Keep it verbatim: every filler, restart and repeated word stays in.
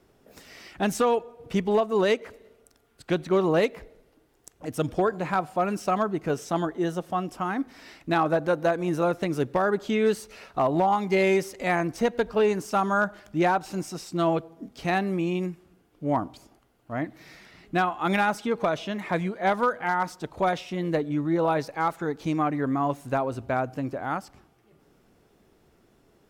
And so people love the lake. It's good to go to the lake. It's important to have fun in summer because summer is a fun time. Now, that that, that means other things like barbecues, uh, long days, and typically in summer, the absence of snow can mean warmth, right? Now, I'm going to ask you a question. Have you ever asked a question that you realized after it came out of your mouth that was a bad thing to ask?